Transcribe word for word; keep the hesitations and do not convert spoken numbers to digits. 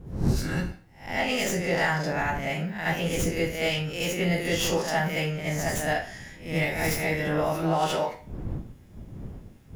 I think it's a good and a bad thing. I think it's a good thing. It's been a good short-term thing in the sense that, you know, post-COVID, a lot of large